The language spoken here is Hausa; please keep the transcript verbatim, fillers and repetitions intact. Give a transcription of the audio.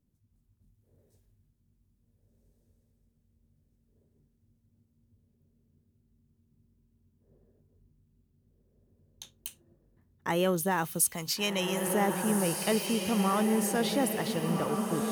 A yau za a fuskanci yanayin zafi mai ƙarfi kan ma'aunin Celsius ashirin da uku.